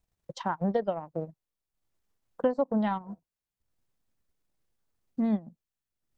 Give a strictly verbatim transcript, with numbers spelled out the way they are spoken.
잘 안 되더라고. 그래서 그냥, 음,